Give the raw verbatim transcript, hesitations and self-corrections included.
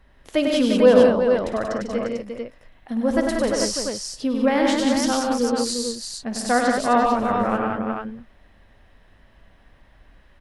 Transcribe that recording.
Think you will, retorted Dick. And with a twist, he wrenched himself loose and started off on a run.